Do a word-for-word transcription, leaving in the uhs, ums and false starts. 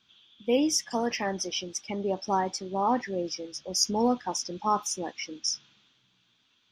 These color transitions can be applied to large regions or smaller custom path selections.